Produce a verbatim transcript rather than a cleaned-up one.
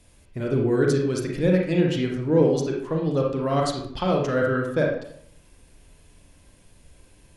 In other words, it was the kinetic energy of the rolls that crumbled up the rocks with piledriver effect.